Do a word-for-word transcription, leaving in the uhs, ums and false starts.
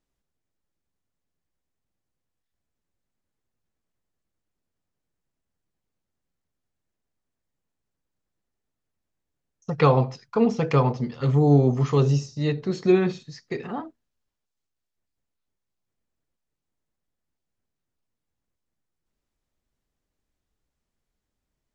Ça quarante. Comment ça quarante mille? Vous, vous choisissiez tous le... ce que- hein.